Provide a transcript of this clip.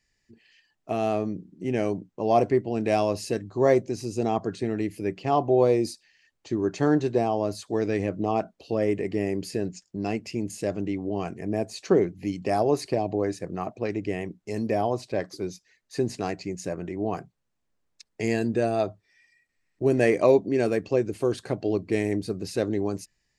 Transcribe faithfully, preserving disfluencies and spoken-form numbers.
Um, you know, a lot of people in Dallas said, great, this is an opportunity for the Cowboys to return to Dallas, where they have not played a game since nineteen seventy-one. And that's true. The Dallas Cowboys have not played a game in Dallas, Texas since nineteen seventy-one. And uh, when they open, you know, they played the first couple of games of the seventy-one